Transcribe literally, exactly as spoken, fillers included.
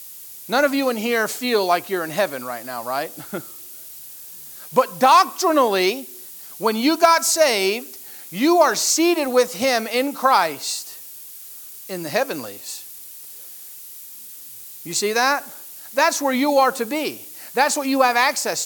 None of you in here feel like you're in heaven right now, right? But doctrinally, when you got saved, you are seated with Him in Christ in the heavenlies. You see that? That's where you are to be. That's what you have access